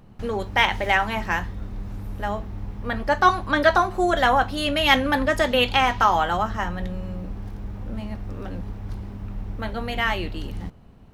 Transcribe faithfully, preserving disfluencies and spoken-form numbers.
หนูแตะไปแล้วไงคะแล้วมันก็ต้องมันก็ต้องพูดแล้วอะพี่ไม่งั้นมันก็จะเดทแอร์ต่อแล้วอะค่ะมันไม่มันมันก็ไม่ได้อยู่ดีค่ะ